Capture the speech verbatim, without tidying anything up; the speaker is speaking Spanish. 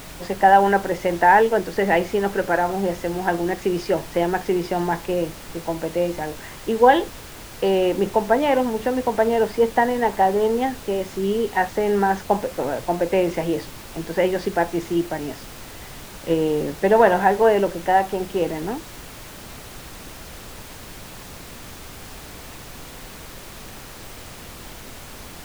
Entonces cada una presenta algo, entonces ahí sí nos preparamos y hacemos alguna exhibición, se llama exhibición más que, que competencia. Igual eh, mis compañeros, muchos de mis compañeros sí están en academia que sí hacen más competencias y eso, entonces ellos sí participan y eso. Eh, pero bueno, es algo de lo que cada quien quiere, ¿no?